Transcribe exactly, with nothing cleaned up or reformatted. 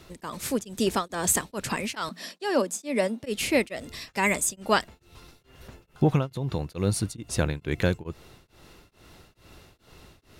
港附近地方的散货船上又有七人被确诊感染新冠。乌克兰总统泽伦斯基下令对该国